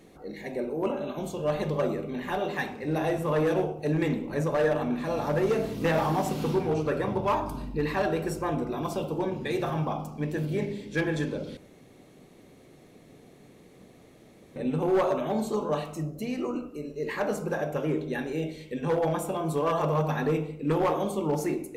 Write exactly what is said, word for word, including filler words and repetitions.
الحاجه الاولى العنصر راح يتغير من حاله لحاجه، اللي عايز يغيره المنيو، عايز اغيرها من الحاله العاديه اللي هي العناصر تكون موجوده جنب بعض للحاله الاكسباندد، العناصر تكون بعيده عن بعض. متفقين؟ جميل جدا. اللي هو العنصر راح تديله الحدث بتاع التغيير، يعني ايه؟ اللي هو مثلا زرار هضغط عليه اللي هو العنصر الوسيط.